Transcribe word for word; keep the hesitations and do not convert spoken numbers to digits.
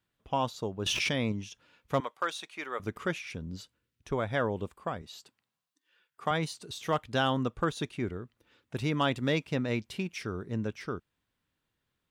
apostle was changed from a persecutor of the Christians to a herald of Christ. Christ struck down the persecutor that he might make him a teacher in the church.